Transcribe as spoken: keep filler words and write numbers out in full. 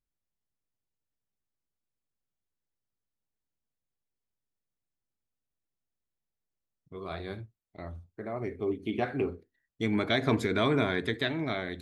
Ngược lại hả? À, cái đó thì tôi chưa chắc được, nhưng mà cái không sửa đổi là chắc chắn là